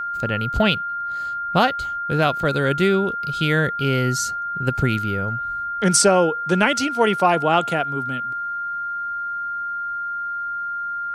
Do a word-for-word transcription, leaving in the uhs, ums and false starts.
at any point. But without further ado, here is the preview. And so the nineteen forty-five Wildcat movement